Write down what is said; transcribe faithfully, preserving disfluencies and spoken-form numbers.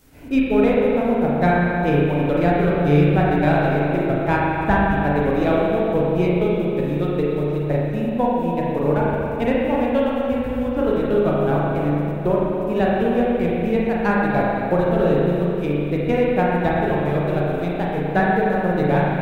Y por eso estamos acá eh, monitoreando lo que es la llegada de este huracán Sandy, categoría uno, con vientos sostenidos de ochenta y cinco millas por hora. En este momento no se sienten mucho los vientos vacunados en el sector y las lluvias empiezan a llegar. Por eso le decimos que se quede en casa, ya que lo peor de la tormenta está empezando a llegar